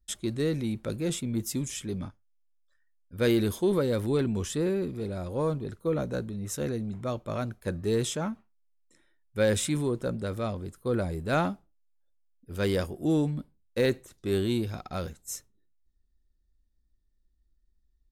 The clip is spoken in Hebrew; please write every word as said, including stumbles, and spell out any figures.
כדי להיפגש עם מציאות שלמה. וילכו ויבואו אל משה ואל אהרון ואל כל עדת בני ישראל אל מדבר פרן קדשה, וישיבו אותם דבר ואת כל העדה, ויראום את פרי הארץ.